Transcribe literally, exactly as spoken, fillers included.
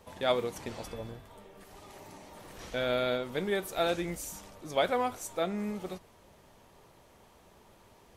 Ja, aber du hast keinen Ausdauer mehr. Äh, wenn du jetzt allerdings so weitermachst, dann wird das...